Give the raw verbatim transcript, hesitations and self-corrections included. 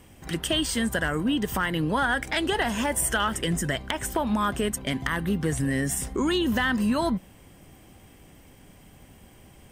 applications that are redefining work and get a head start into the export market and agribusiness. Revamp your